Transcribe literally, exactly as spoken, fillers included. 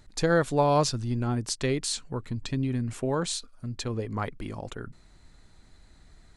Tariff laws of the United States were continued in force until they might be altered.